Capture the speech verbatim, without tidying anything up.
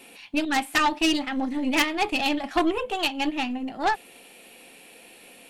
Nhưng mà sau khi làm một thời gian ấy, thì em lại không thích cái ngành ngân hàng này nữa.